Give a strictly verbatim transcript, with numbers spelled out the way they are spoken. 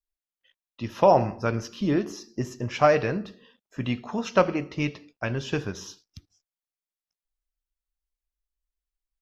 Die Form seines Kiels ist entscheidend für die Kursstabilität eines Schiffes.